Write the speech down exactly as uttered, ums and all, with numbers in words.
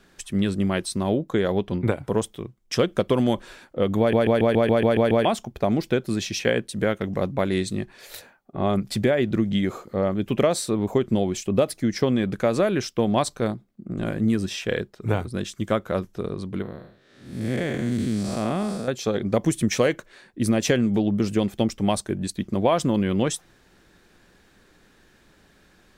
не занимается наукой, а вот он да. просто человек, которому говорят маску, потому что это защищает тебя как бы от болезни. Тебя и других. И тут раз выходит новость, что датские ученые доказали, что маска не защищает, да. значит, никак от заболевания. Человек, допустим, человек изначально был убежден в том, что маска действительно важна, он ее носит.